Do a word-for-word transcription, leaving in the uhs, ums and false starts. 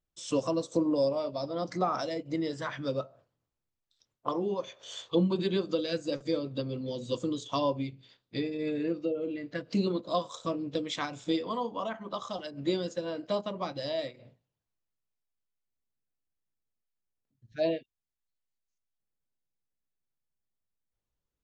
بس واخلص كل اللي ورايا، وبعدين اطلع الاقي الدنيا زحمه بقى. اروح، المدير يفضل يهزق فيها قدام الموظفين اصحابي. إيه، يفضل يقول لي انت بتيجي متاخر، انت مش عارف ايه، وانا ببقى رايح متاخر قد ايه، مثلا تلات اربع دقايق. فاهم.